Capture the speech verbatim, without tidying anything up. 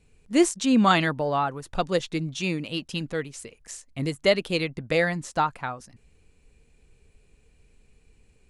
This G minor ballade was published in June eighteen thirty-six and is dedicated to Baron Stockhausen.